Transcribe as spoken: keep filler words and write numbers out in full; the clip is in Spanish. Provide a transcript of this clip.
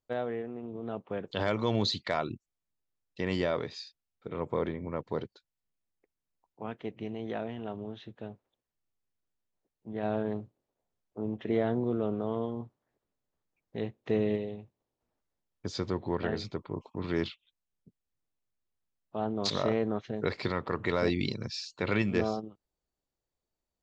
puede abrir ninguna Es puerta. algo musical. Tiene llaves, pero no puede abrir ninguna puerta. Guau, que tiene llaves en la música. Llave. Un triángulo, no. Este. ¿Qué se te ocurre? ¿Qué se Ay, te puede ocurrir? ah, no Ah, sé, no sé. pero es que no creo que la adivines. ¿Te No, rindes? no.